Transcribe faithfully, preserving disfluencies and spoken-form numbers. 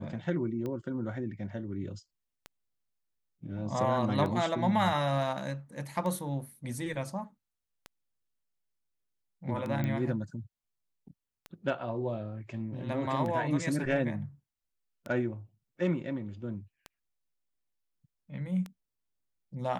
كان حلو ليه، هو الفيلم الوحيد اللي كان حلو ليه اصلا. يعني الصراحه اه ما لما عجبنيش لما هما فيه. ات- اتحبسوا في جزيرة صح؟ ولا ده أنهي ليه واحد؟ لما كان، لا هو كان اللي هو لما كان بتاع هو ايمي ودنيا سمير سمير غانم. غانم. ايوه، ايمي ايمي مش دنيا. ايمي. لا